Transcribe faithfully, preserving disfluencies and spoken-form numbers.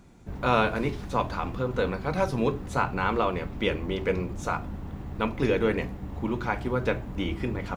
เอ่ออันนี้สอบถามเพิ่มเติมนะครับถ้าสมมุติสระน้ำเราเนี่ยเปลี่ยนมีเป็นสระน้ำเกลือด้วยเนี่ยคุณลูกค้าคิดว่าจะดีขึ้นไหมครับ